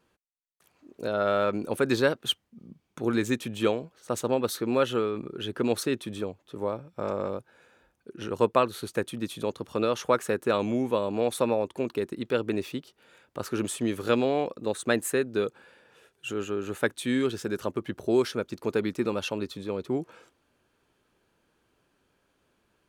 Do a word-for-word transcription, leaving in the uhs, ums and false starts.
Hem, en fait, déjà, j pour les étudiants, sincèrement, parce que moi, je j'ai commencé étudiant, tu vois? Heu, je reparle de ce statut d'étudiant entrepreneur. Je crois que ça a été un move à un moment, sans m'en rendre compte, qui a été hyper bénéfique parce que je me suis mis vraiment dans ce mindset de je je je facture, j'essaie d'être un peu plus pro, je fais ma petite comptabilité dans ma chambre d'étudiant et tout.